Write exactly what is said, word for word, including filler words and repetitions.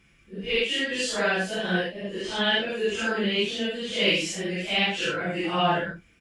The picture describes the hunt at the time of the termination of the chase and the capture of the otter.